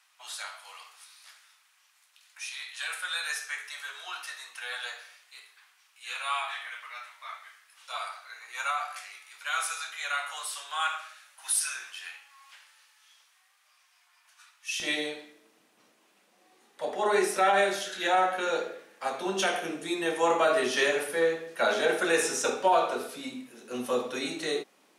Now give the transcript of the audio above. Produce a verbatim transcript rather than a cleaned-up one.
puse acolo. Și jertfele respective, multe dintre ele, era... Da, era, vreau să zic că era consumat cu sânge. Și poporul Israel știa că atunci când vine vorba de jertfe, ca jertfele să se poată fi înfăptuite,